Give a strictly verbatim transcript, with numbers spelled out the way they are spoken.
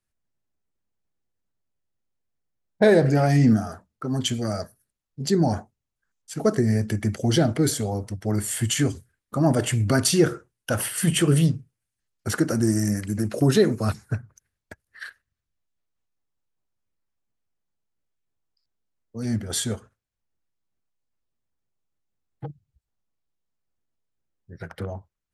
Hey Abderrahim, comment tu vas? Dis-moi, c'est quoi tes, tes- tes projets un peu sur, pour, pour le futur? Comment vas-tu bâtir ta future vie? Est-ce que tu as des, des, des projets ou pas? Oui, bien sûr. Exactement.